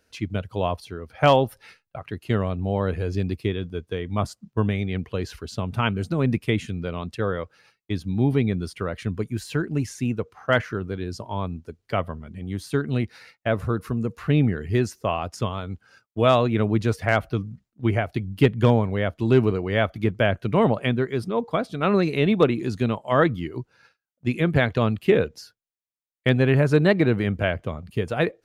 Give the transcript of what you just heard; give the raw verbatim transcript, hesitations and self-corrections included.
Chief Medical Officer of Health. Doctor Kieran Moore has indicated that they must remain in place for some time. There's no indication that Ontario is moving in this direction, but you certainly see the pressure that is on the government. And you certainly have heard from the Premier his thoughts on, well, you know, we just have to, we have to get going. We have to live with it. We have to get back to normal. And there is no question, I don't think anybody is going to argue the impact on kids and that it has a negative impact on kids. I,